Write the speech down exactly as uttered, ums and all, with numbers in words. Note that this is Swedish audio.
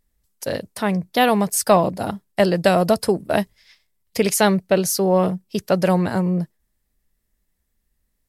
tankar om att skada eller döda Tove. Till exempel så hittade de en